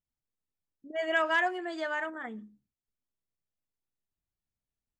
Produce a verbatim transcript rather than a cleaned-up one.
Me drogaron y me llevaron ahí.